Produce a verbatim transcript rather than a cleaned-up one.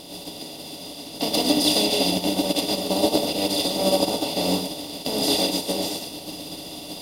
A demonstration in which a ball appears to roll uphill illustrates this.